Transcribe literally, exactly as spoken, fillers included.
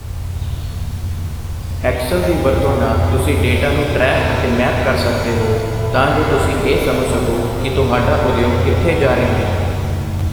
Excel ਦੀ ਵਰਤੋਂ ਨਾਲ ਤੁਸੀਂ ਡੇਟਾ ਨੂੰ ਟਰੈਕ ਅਤੇ ਮੈਪ ਕਰ ਸਕਦੇ ਹੋ ਤਾਂ ਜੋ ਤੁਸੀਂ ਇਹ ਸਮਝ ਸਕੋ ਕਿ ਤੁਹਾਡਾ ਉਦਯੋਗ ਕਿੱਥੇ ਜਾ ਰਿਹਾ ਹੈ।